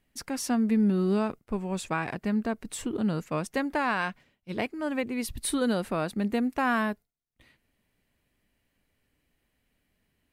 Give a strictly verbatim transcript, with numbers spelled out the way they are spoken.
mennesker, som vi møder på vores vej, og dem, der betyder noget for os. Dem, der, eller ikke nødvendigvis betyder noget for os, men dem, der